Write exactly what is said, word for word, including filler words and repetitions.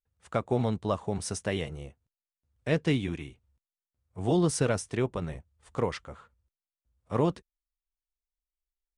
В каком он плохом состоянии? Это Юрий. Волосы растрепаны, в крошках. Рот